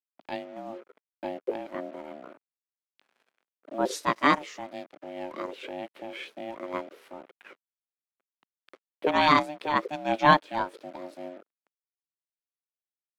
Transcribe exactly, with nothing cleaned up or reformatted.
مستقر شده توی عرشه کشتی الفلک. کنایه از اینکه وقتی نجات یافتید از این